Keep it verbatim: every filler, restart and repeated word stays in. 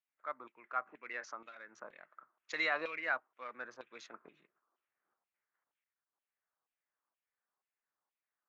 का बिल्कुल काफी बढ़िया शानदार आंसर है आपका। चलिए आगे बढ़िए, आप मेरे से क्वेश्चन कीजिए।